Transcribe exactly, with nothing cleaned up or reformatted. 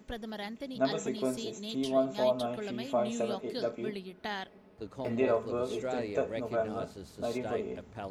பிரதமர் Anthony Albanese நேற்று ஞாயிற்றுக்கிழமை நியூயார்க்கில் வெளியிட்டார். The Commonwealth of Australia recognises the state of Palestine.